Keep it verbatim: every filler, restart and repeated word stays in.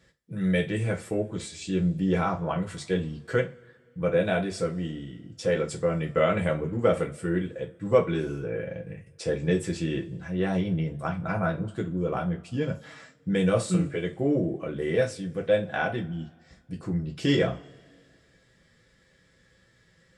med det her fokus, siger, at vi har mange forskellige køn. Hvordan er det så, vi taler til børnene i børnehaven, hvor du i hvert fald følte, at du var blevet øh, talt ned til at sige, nej, jeg er egentlig en dreng, nej, nej, nu skal du ud og lege med pigerne. Men også som mm. pædagog og lærer, sige, hvordan er det, vi, vi kommunikerer